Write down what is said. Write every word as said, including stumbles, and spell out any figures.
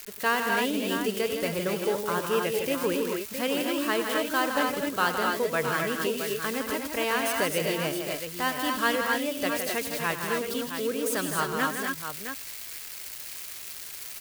सरकार नई नीतिगत पहलों को आगे रखते हुए घरेलू हाइड्रोकार्बन उत्पादन को बढ़ाने के अनथक प्रयास कर रही है ताकि भारतीय तटस्थ घाटियों की पूरी संभावना